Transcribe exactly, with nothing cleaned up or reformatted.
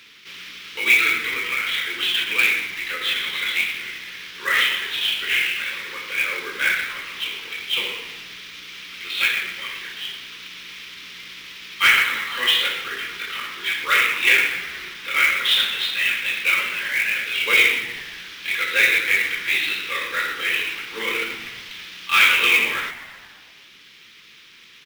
But we couldn't do it last year. It was too late because, you know what I mean? The Russians get suspicious, man. What the hell we're backing up and so forth and so on. The second point is, I haven't come across that bridge with the Congress right yet that I'm going to send this damn thing down there and have this wave because they can pick the pieces of the reservation with Ruta. I'm a little more